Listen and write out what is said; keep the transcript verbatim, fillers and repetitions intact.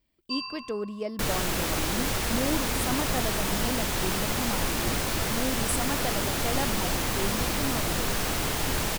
Equatorial ಬಾಂಡ್‌ಗಳನ್ನು ಮೂರು ಸಮತಲದ ಮೇಲಕ್ಕೆ ಮುಖ ಮಾಡಿ ಮೂರು ಸಮತಲದ ಕೆಳಭಾಗಕ್ಕೆ ಮುಖ ಮಾಡಿದೆ.